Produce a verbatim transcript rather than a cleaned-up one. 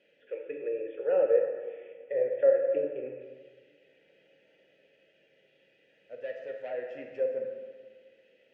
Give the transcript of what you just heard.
completely surrounded, and started thinking. Dexter Fire Chief Jotham